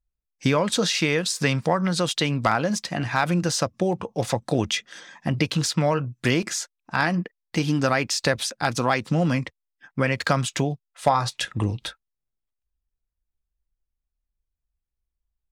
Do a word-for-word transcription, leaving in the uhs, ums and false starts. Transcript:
He also shares the importance of staying balanced and having the support of a coach and taking small breaks and taking the right steps at the right moment when it comes to fast growth.